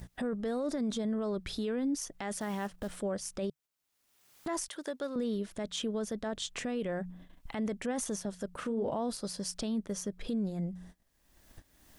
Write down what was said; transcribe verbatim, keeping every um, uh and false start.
Her build and general appearance, as I have before stated, led us to the belief that she was a Dutch trader, and the dresses of the crew also sustained this opinion.